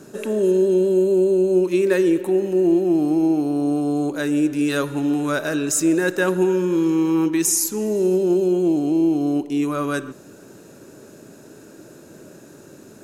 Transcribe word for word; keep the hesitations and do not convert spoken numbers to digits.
إليكم أيديهم وألسنتهم بالسوء وود